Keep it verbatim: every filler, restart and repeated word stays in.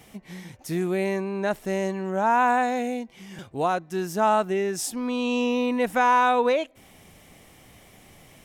doing nothing right. What does all this mean if I wake